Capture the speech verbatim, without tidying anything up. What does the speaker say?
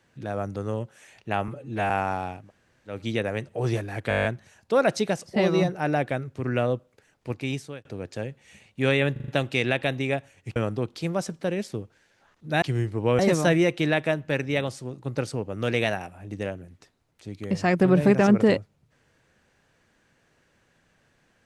la abandonó, la, la, la Oquilla también odia a Lacan. Todas las chicas Sí, odian po. a Lacan, por un lado, porque hizo esto, ¿cachai? Y obviamente, aunque Lacan diga, "Es que me mandó", ¿quién va a aceptar eso? Nada, que mi papá Sí, ella po. sabía que Lacan perdía con su- contra su papá, no le ganaba, literalmente. Así que Exacto, fue una desgracia para perfectamente. todos.